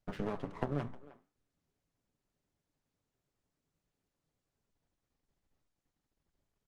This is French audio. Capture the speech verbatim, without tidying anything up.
Je vois ton problème.